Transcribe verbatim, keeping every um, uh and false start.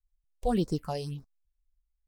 Politikai.